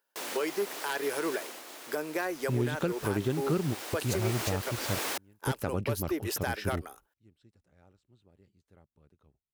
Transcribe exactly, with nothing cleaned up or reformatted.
वैदिक आर्यहरूलाई गंगा यमुना पश्चिमी क्षेत्रमा आफ्नो बस्ती विस्तार गर्न